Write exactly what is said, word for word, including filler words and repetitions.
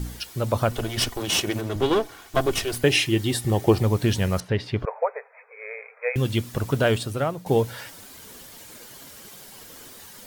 набагато раніше, коли ще війни не було, мабуть, через те, що я дійсно кожного тижня на сесії проходять, і я іноді прокидаюся зранку,